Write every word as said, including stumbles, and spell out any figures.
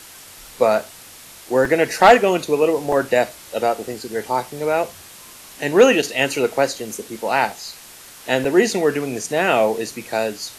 but we're going to try to go into a little bit more depth about the things that we're talking about, and really just answer the questions that people ask. And the reason we're doing this now is because